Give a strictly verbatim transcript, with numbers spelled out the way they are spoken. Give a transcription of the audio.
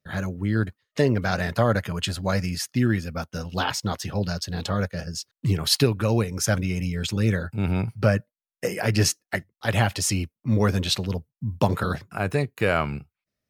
had a weird thing about Antarctica, which is why these theories about the last Nazi holdouts in Antarctica is, you know, still going seventy, eighty years later. Mm-hmm. But I just, I, I'd have to see more than just a little bunker. I think um,